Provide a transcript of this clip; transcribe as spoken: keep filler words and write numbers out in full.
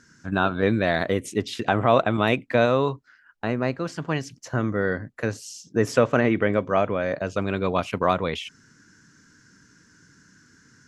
I've not been there. It's it's I'm probably I might go. I might go some point in September because it's so funny how you bring up Broadway as I'm gonna go watch a Broadway show.